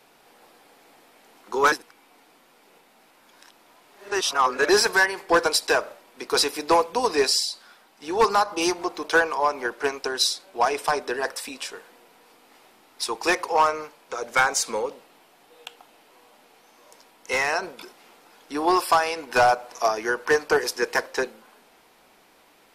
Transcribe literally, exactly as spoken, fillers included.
Go ahead. Now, that is a very important step, because if you don't do this, you will not be able to turn on your printer's Wi-Fi Direct feature. So click on the advanced mode, and you will find that uh, your printer is detected